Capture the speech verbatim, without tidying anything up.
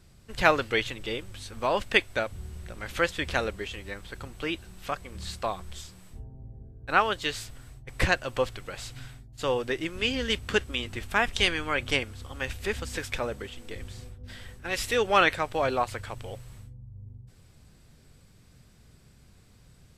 calibration games, Valve picked up that my first few calibration games were complete fucking stops, and I was just a cut above the rest. So they immediately put me into five K and more games on my fifth or sixth calibration games, and I still won a couple, I lost a couple.